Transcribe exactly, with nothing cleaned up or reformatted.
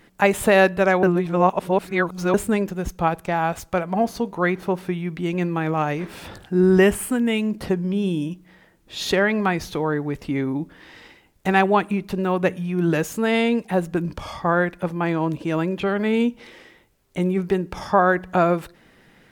I said that I would leave a lot of hope here listening to this podcast, but I'm also grateful for you being in my life, listening to me, sharing my story with you. And I want you to know that you listening has been part of my own healing journey, and you've been part of